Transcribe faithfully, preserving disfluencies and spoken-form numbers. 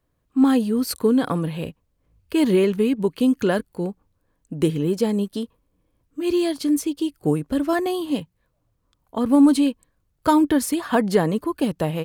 مایوس کن امر ہے کہ ریلوے بکنگ کلرک کو دہلی جانے کی میری ارجنسی کی کوئی پرواہ نہیں ہے اور وہ مجھے کاؤنٹر سے ہٹ جانے کو کہتا ہے۔